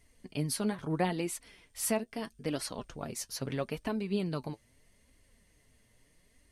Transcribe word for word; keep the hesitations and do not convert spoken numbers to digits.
en zonas rurales cerca de los Otwais, sobre lo que están viviendo como